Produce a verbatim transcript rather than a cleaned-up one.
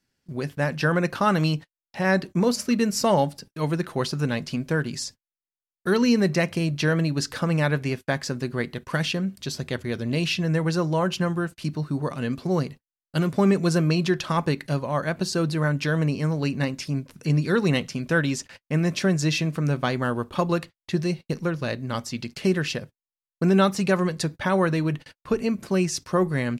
with that German economy had mostly been solved over the course of the nineteen thirties. Early in the decade, Germany was coming out of the effects of the Great Depression, just like every other nation, and there was a large number of people who were unemployed. Unemployment was a major topic of our episodes around Germany in the late nineteenth, in the early nineteen thirties, and the transition from the Weimar Republic to the Hitler-led Nazi dictatorship. When the Nazi government took power, they would put in place programs